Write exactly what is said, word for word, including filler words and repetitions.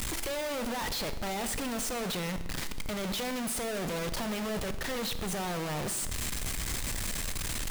Failure of that check by asking a soldier and a German sailor there to tell me where the Kurdish bazaar was.